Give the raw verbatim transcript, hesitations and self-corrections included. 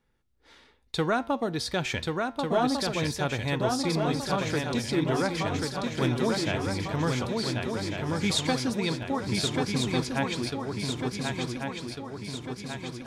To wrap up our discussion, to wrap up to our discussion explains how to handle seemingly contradictory directions when voice acting in commercials. He stresses the importance of working with what's actually